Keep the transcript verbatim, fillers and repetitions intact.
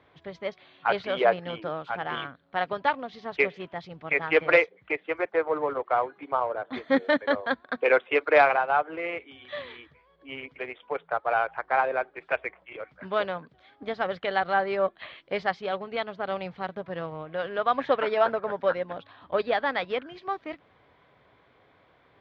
prestes esos ti, minutos ti, para, para contarnos esas que, cositas importantes. Que siempre, que siempre te vuelvo loca a última hora, siempre, pero, pero siempre agradable y, y, y predispuesta para sacar adelante esta sección. Bueno, ya sabes que la radio es así, algún día nos dará un infarto, pero lo, lo vamos sobrellevando como podemos. Oye, Adán, ayer mismo cerca